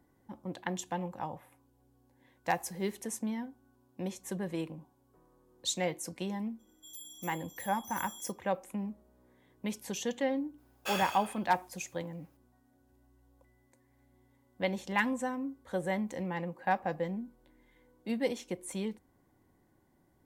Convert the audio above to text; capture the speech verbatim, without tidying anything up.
und Anspannung auf. Dazu hilft es mir, mich zu bewegen, schnell zu gehen, meinen Körper abzuklopfen, mich zu schütteln oder auf und ab zu springen. Wenn ich langsam präsent in meinem Körper bin, übe ich gezielt